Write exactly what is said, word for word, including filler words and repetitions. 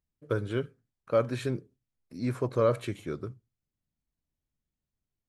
bence. Kardeşin iyi fotoğraf çekiyordu.